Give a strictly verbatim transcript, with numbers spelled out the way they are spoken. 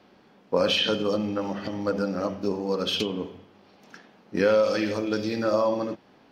وأشهد أن محمدا عبده ورسوله يا أيها الذين آمنوا